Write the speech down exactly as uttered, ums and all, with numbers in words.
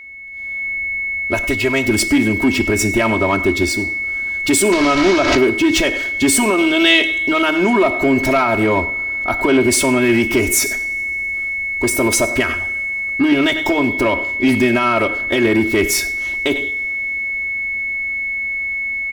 L'atteggiamento, lo spirito in cui ci presentiamo davanti a Gesù. Gesù non ha nulla, cioè, Gesù non, è, non ha nulla contrario a quelle che sono le ricchezze. Questo lo sappiamo. Lui non è contro il denaro e le ricchezze. È